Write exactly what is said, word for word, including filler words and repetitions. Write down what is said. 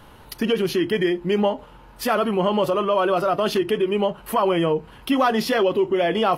tí Jésù ṣe ìkéde mímọ́ tí Ànábì Muhammad sallallahu alaihi wasallam tó ń ṣe ìkéde mímọ́ fún àwọn èèyàn o kí wá ní iṣẹ́ ìwọ tó pera ẹ̀ ní